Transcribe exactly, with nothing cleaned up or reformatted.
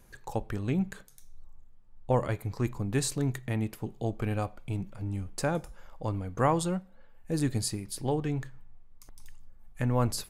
to copy link, or I can click on this link and it will open it up in a new tab on my browser. As you can see, it's loading. And once